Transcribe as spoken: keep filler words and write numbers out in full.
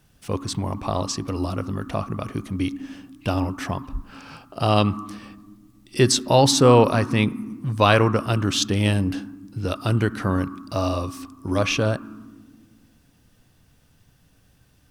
focus more on policy, but a lot of them are talking about who can beat Donald Trump. Um, it's also, I think, vital to understand the undercurrent of Russia